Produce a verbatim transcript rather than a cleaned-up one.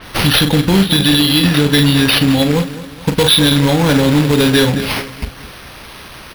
Il se compose de délégués des organisations membres, proportionnellement à leur nombre d'adhérents.